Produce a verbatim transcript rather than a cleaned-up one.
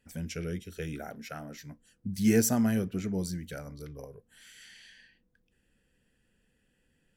ادونچرایی که خیلی همیشه همشون دی اس هم من یاد باشه بازی می‌کردم زلدا رو.